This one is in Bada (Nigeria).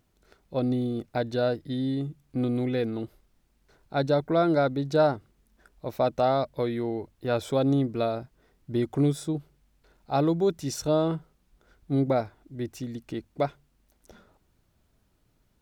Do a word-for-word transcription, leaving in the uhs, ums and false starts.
Oni aja inunuleno ajakula nga beja ofata oyo yasuani bla beklusu alobo tisra ngba betilike kpa